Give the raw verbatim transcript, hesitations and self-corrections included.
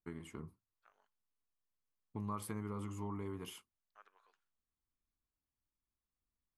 Buraya geçiyorum. Tamam. Bunlar seni birazcık zorlayabilir. Hadi bakalım.